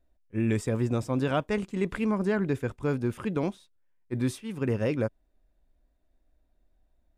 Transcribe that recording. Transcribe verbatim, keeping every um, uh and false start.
Le service d'incendie rappelle qu'il est primordial de faire preuve de prudence et de suivre les règles